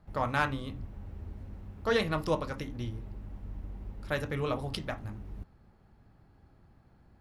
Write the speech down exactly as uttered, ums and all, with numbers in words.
ก่อนหน้านี้ก็ยังทำตัวปกติดีใครจะไปรู้หรอว่าเขาคิดแบบนั้น